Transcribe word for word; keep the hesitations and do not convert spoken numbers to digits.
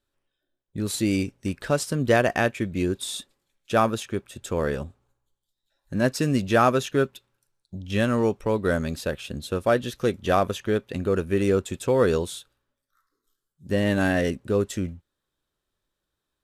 you'll see the Custom Data Attributes JavaScript tutorial. And that's in the JavaScript General Programming section. So if I just click JavaScript and go to Video Tutorials, then I go to